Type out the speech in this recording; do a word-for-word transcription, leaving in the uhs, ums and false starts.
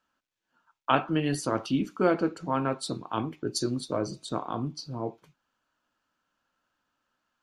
Administrativ gehörte Torna zum Amt beziehungsweise zur Amtshauptverwaltung.